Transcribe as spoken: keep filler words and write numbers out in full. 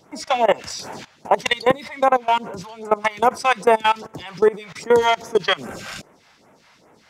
Science. I can eat anything that I want as long as I'm hanging upside down and breathing pure oxygen.